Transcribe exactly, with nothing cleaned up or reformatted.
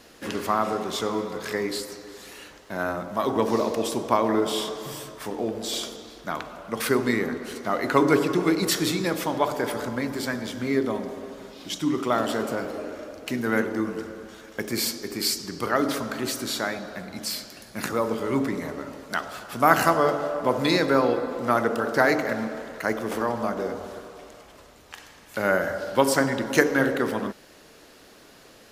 Voor de Vader, de Zoon, de Geest, uh, maar ook wel voor de apostel Paulus, voor ons, nou, nog veel meer. Nou, ik hoop dat je toen weer iets gezien hebt van, wacht even, gemeente zijn is meer dan de stoelen klaarzetten, kinderwerk doen. Het is, het is de bruid van Christus zijn en iets, een geweldige roeping hebben. Nou, vandaag gaan we wat meer wel naar de praktijk en kijken we vooral naar de, uh, wat zijn nu de kenmerken van een